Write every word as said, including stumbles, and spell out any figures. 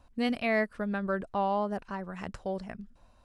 Then Eric remembered all that Ivor had told him.